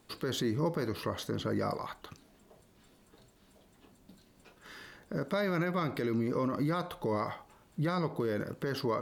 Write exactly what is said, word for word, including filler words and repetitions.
pesi opetuslastensa jalat. Päivän evankeliumi on jatkoa jalkojen pesua